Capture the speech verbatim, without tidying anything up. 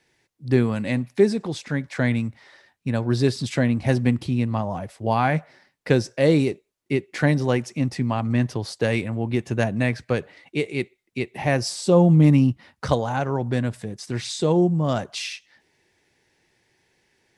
doing. And physical strength training, you know, resistance training has been key in my life. Why? Because A, it, it translates into my mental state, and we'll get to that next, but it, it, it has so many collateral benefits. There's so much